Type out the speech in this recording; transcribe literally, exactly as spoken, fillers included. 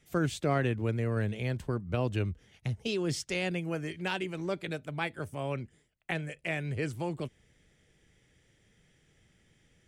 first started when they were in Antwerp, Belgium, and he was standing with it, not even looking at the microphone and and his vocal.